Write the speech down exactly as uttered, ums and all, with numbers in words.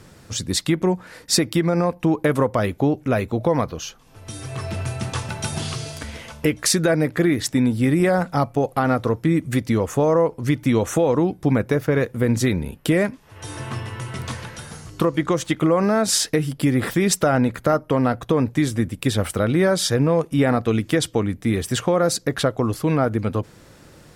της Κύπρου σε κείμενο του Ευρωπαϊκού Λαϊκού Κόμματος. εξήντα νεκροί στην Ιγυρία από ανατροπή βιτιοφόρου που μετέφερε βενζίνη. Και τροπικός κυκλώνας έχει κηρυχθεί στα ανοιχτά των ακτών της Δυτικής Αυστραλίας, ενώ οι ανατολικές πολιτείες της χώρας εξακολουθούν να αντιμετωπίζουν